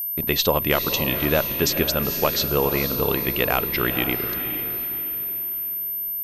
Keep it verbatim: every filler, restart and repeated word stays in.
they still have the opportunity to do that, but this gives them the flexibility and ability to get out of jury duty.